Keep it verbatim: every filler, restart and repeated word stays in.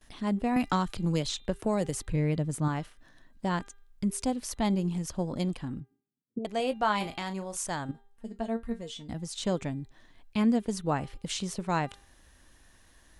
had very often wished before this period of his life that, instead of spending his whole income, he had laid by an annual sum for the better provision of his children and of his wife if she survived.